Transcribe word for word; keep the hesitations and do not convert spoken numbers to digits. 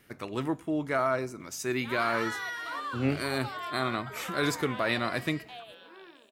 like the Liverpool guys and the City guys. Mm-hmm. eh, I don't know. I just couldn't buy in on. I think